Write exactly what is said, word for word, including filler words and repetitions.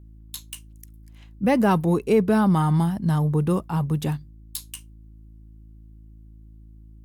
Berger bụ ebe ama ama na obodo Abuja.